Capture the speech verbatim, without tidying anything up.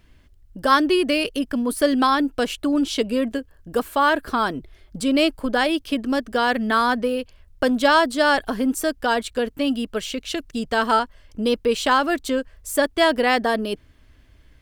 गांधी दे इक मुसलमान पश्तून शगिर्द गफ्फार खान, जि'नें खुदाई खिदमतगर नांऽ दे पंजाह् ज्हार अहिंसक कार्जकर्तें गी प्रशिक्षत कीता हा, ने पेशावर च सत्याग्रैह् दा नेतृत्व कीता।